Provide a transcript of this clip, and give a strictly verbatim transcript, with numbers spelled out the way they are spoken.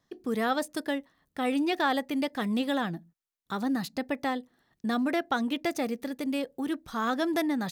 ഈ പുരാവസ്തുക്കൾ കഴിഞ്ഞ കാലത്തിൻറെ കണ്ണികളാണ്. അവ നഷ്ടപ്പെട്ടാൽ, നമ്മുടെ പങ്കിട്ട ചരിത്രത്തിൻറെ ഒരു ഭാഗം തന്നെ നഷ്ടം.